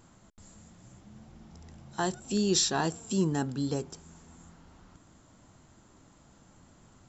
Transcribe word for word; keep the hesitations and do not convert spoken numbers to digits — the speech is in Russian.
афиша афина блядь